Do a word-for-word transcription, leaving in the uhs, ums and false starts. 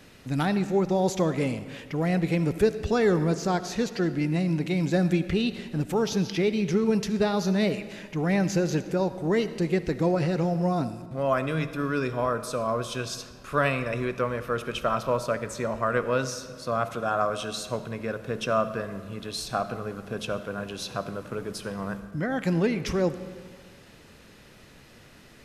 The ninety-fourth All-Star Game. Duran became the fifth player in Red Sox history to be named the game's M V P and the first since J D Drew in two thousand eight. Duran says it felt great to get the go-ahead home run. Well, I knew he threw really hard, so I was just praying that he would throw me a first pitch fastball so I could see how hard it was. So after that, I was just hoping to get a pitch up, and he just happened to leave a pitch up, and I just happened to put a good swing on it. American League trailed